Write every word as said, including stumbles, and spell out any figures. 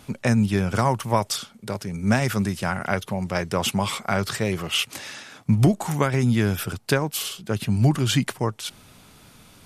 En je rouwt wat, dat in mei van dit jaar uitkwam bij Das Mag Uitgevers. Een boek waarin je vertelt dat je moeder ziek wordt.